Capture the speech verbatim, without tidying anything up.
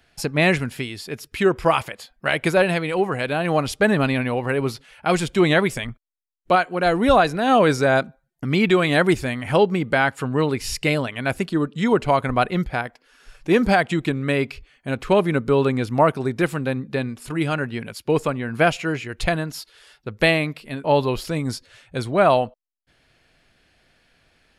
asset management fees. It's pure profit, right? Because I didn't have any overhead. And I didn't want to spend any money on any overhead. It was I was just doing everything. But what I realize now is that me doing everything held me back from really scaling. And I think you were you were talking about impact. The impact you can make in a twelve-unit building is markedly different than, than three hundred units, both on your investors, your tenants, the bank, and all those things as well.